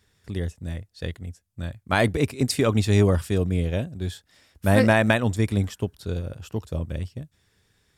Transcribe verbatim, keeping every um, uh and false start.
geleerd. Nee, zeker niet. Nee. Maar ik, ik interview ook niet zo heel erg veel meer. Hè? Dus mijn, mijn, mijn ontwikkeling stopt, uh, stokt wel een beetje.